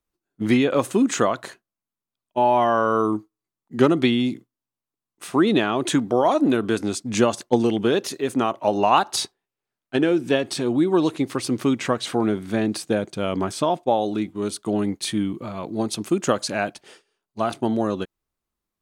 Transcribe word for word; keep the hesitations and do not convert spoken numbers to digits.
via a food truck are going to be free now to broaden their business just a little bit, if not a lot. I know that uh, we were looking for some food trucks for an event that uh, my softball league was going to uh, want some food trucks at last Memorial Day.